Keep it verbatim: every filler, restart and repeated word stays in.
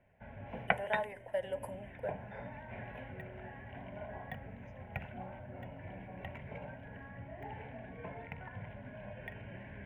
L'orario è quello comunque.